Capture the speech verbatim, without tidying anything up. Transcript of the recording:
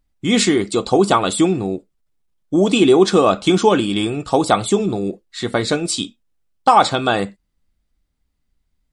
于是就投降了匈奴。武帝刘彻听说李陵投降匈奴，十分生气，大臣们